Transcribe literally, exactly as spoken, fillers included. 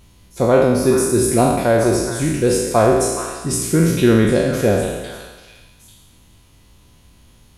Verwaltungssitz des Landkreises Südwestpfalz ist fünf Kilometer entfernt.